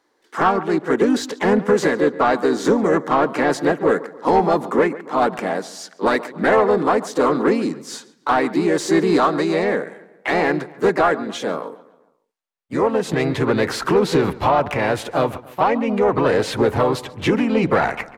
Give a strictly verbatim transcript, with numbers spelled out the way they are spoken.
Proudly produced and presented by the Zoomer Podcast Network, home of great podcasts like Marilyn Lightstone Reads, Idea City on the Air, and The Garden Show. You're listening to an exclusive podcast of Finding Your Bliss with host Judy Liebrack.